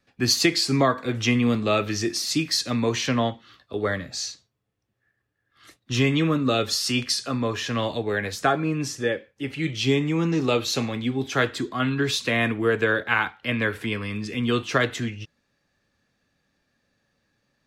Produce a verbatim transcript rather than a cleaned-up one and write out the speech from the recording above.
The sixth mark of genuine love is it seeks emotional awareness. Genuine love seeks emotional awareness. That means that if you genuinely love someone, you will try to understand where they're at in their feelings, and you'll try to